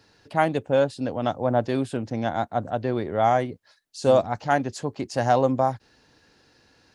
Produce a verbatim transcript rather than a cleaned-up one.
kind of person that when I when I do something, I I, I do it right. So I kind of took it to hell and back.